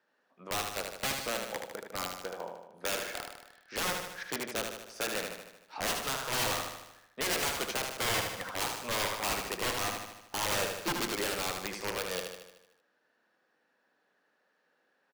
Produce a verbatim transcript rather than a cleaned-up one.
dvadsaťosem od pätnásteho verša. Žalm štyridsaťsedem. Hlasná chvála. Neviem, ako často hlasno chválite Boha, ale tu Biblia nás vyslovene